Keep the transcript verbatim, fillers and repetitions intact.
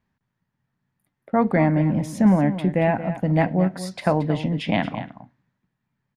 Programming is similar to that of the network's television channel.